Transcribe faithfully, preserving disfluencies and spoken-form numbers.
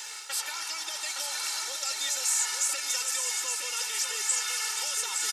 Starker in der Deckung und dann dieses Sensationstor von Andi Schmitz. Großartig.